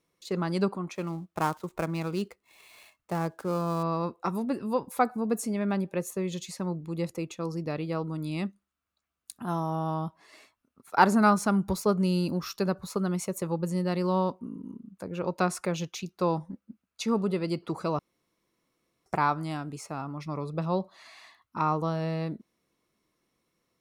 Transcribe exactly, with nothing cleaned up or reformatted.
ešte má nedokončenú prácu v Premier League. Tak a vôbec, vo, fakt vôbec si neviem ani predstaviť, že či sa mu bude v tej Chelsea dariť alebo nie. Uh, v Arsenal sa mu posledný, už teda posledné mesiace vôbec nedarilo, takže otázka, že či to, či ho bude vedieť Tuchel správne, aby sa možno rozbehol, ale